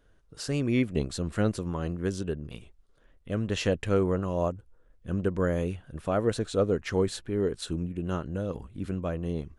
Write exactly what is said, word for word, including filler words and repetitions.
The same evening some friends of mine visited me. M. de Chateau Renaud, M. de Bray, and five or six other choice spirits whom you do not know, even by name.